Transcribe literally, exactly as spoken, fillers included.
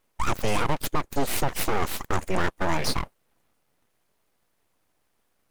of the unexpected success of the operation.